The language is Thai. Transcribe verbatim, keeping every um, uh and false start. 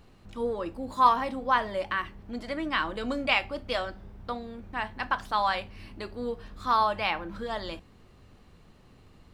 โอ้ยกูคอให้ทุกวันเลยอะมึงจะได้ไม่เหงาเดี๋ยวมึงแดกก๋วยเตี๋ยวตรงหน้าปากซอยเดี๋ยวกูคอแดกเป็นเพื่อนเลย